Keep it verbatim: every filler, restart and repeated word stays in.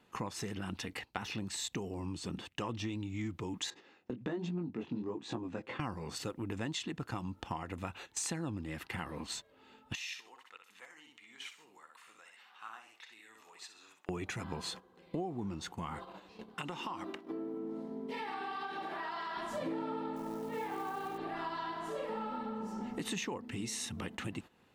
across the Atlantic, battling storms and dodging U-boats, that Benjamin Britten wrote some of the carols that would eventually become part of a ceremony of carols. A short but very beautiful work for the high, clear voices of boy trebles or women's choir, and a harp. It's a short piece, about twenty